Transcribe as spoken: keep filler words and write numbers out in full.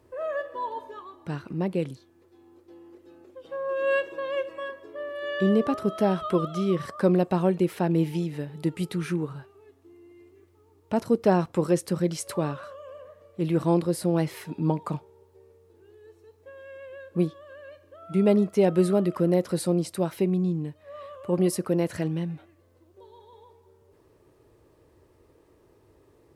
par Magali. Il n'est pas trop tard pour dire comme la parole des femmes est vive depuis toujours. Pas trop tard pour restaurer l'histoire et lui rendre son F manquant. Oui, l'humanité a besoin de connaître son histoire féminine pour mieux se connaître elle-même.